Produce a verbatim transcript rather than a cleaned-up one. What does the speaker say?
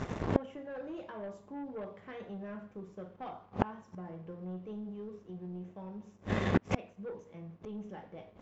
Fortunately, our school were kind enough to support us by donating used uniforms, textbooks and things like that.